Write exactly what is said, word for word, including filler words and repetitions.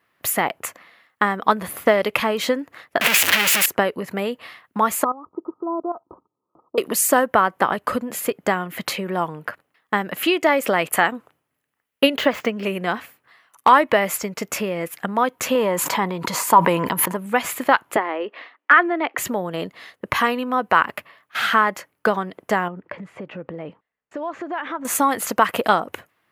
upset. Um, on the third occasion that this person spoke with me, my sciatica flared up. It was so bad that I couldn't sit down for too long. Um, a few days later, interestingly enough, I burst into tears, and my tears turned into sobbing, and for the rest of that day and the next morning, the pain in my back had gone down considerably. So whilst I don't have the science to back it up,